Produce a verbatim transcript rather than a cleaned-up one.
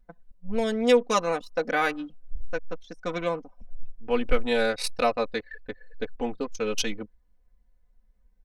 No nie układa nam się ta gra i tak to wszystko wygląda. Boli pewnie strata tych, tych, tych punktów, czy raczej ich